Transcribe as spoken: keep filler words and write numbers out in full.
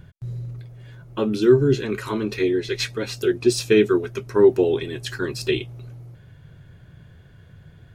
Observers and commentators expressed their disfavor with the Pro Bowl in its current state.